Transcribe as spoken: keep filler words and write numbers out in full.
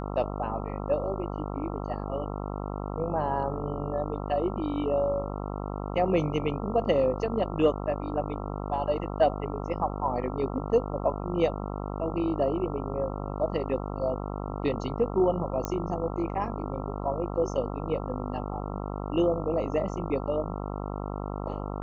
tập vào để đỡ cái chi phí phải trả hơn. Nhưng mà mình thấy thì uh, theo mình thì mình cũng có thể chấp nhận được, tại vì là mình vào đấy thực tập thì mình sẽ học hỏi được nhiều kiến thức và có kinh nghiệm. Sau khi đấy thì mình uh, có thể được uh, tuyển chính thức luôn, hoặc là xin sang công ty khác thì mình cũng có cái cơ sở kinh nghiệm để mình làm ăn lương với lại dễ xin việc hơn.